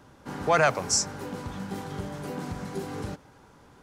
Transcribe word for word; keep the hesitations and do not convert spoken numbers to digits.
What happens?